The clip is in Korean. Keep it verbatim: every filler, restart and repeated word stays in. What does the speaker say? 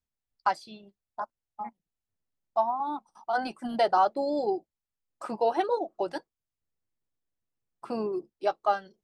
다시. 나- 아, 아니, 근데 나도 그거 해 먹었거든? 그 약간